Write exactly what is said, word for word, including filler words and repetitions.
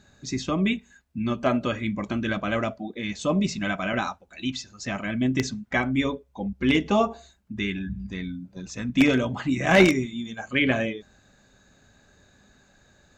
apocalipsis zombie, no tanto es importante la palabra eh, zombie, sino la palabra apocalipsis. O sea, realmente es un cambio completo del, del, del sentido de la humanidad y de, y de las reglas de...